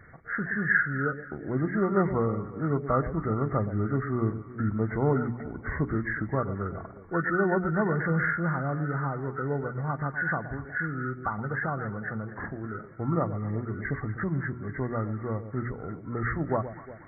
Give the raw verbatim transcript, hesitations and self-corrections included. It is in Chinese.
是巨蟬。我就记得那会儿那个白兔给人感觉就是里面总有一股特别奇怪的味道。我觉得我比那纹身师还要厉害，如果给我纹的话，他至少不至于把那个笑脸纹成了哭脸。我们两个人等于是很正经的坐在一个那种美术馆